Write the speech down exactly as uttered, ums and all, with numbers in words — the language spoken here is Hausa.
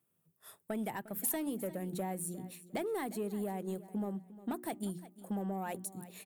wanda aka fi sani da Don Jazzy, ɗan Najeriya ne kuma makaɗi kuma mawaƙi.